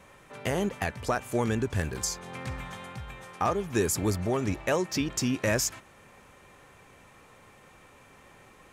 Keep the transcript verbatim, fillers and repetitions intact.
and at platform independence. Out of this was born the L T T S